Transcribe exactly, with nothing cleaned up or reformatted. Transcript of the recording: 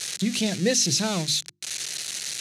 You can't miss his house.